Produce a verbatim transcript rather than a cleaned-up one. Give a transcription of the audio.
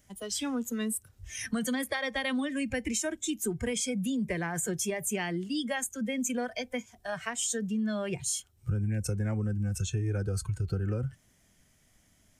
Și eu mulțumesc. Mulțumesc tare, tare mult lui Petrișor Chițu, președinte la Asociația Liga Studenților E T H din Iași. Bună dimineața, Dina, bună dimineața și radioascultătorilor.